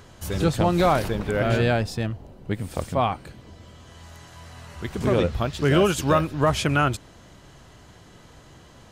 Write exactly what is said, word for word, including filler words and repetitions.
Just one guy. Same direction. Oh yeah, I see him. We can fuck him. Fuck. We could probably we punch his We could all just run, rush him now and just